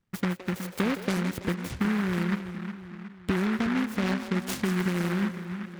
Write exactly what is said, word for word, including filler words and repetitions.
Like this dope ass bitch me. Being by myself with cheating.